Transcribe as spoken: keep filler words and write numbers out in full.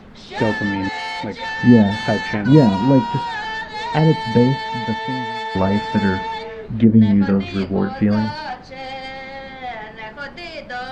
dopamine, like yeah, type channel. Yeah, like just at its base, the things in life that are giving you those reward feelings